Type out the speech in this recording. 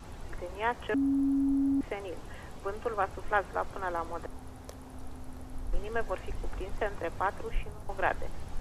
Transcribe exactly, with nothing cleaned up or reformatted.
Xenia, Xenil. Vântul va sufla slab până la model. Minime vor fi cuprinse între patru și nouă grade.